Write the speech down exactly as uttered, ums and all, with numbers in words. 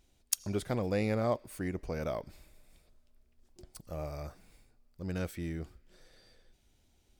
I'm just kind of laying it out for you to play it out. Uh, let me know if you